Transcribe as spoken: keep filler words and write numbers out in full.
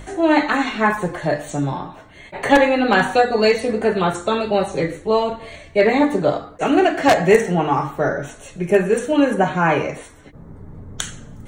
At this point, I have to cut some off. Cutting into my circulation because my stomach wants to explode. Yeah, they have to go. I'm gonna cut this one off first because this one is the highest.